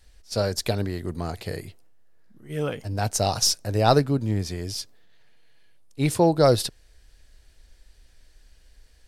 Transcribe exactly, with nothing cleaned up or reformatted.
So it's going to be a good marquee. Really? And that's us. And the other good news is if all goes to